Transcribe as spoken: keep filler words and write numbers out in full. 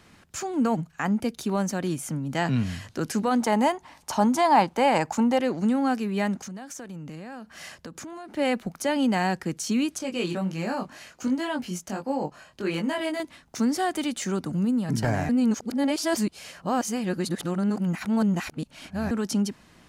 풍농, 안택 기원설이 있습니다. 음. 또 두 번째는 전쟁할 때 군대를 운용하기 위한 군악설인데요. 또 풍물패의 복장이나 그 지휘체계 이런 게요. 군대랑 비슷하고 또 옛날에는 군사들이 주로 농민이었잖아요. 군인의 시절수 어세 이렇게 노르는 남원 나비 으로 징집